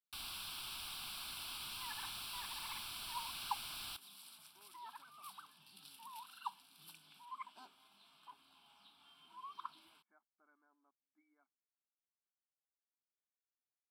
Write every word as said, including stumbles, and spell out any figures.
Men att det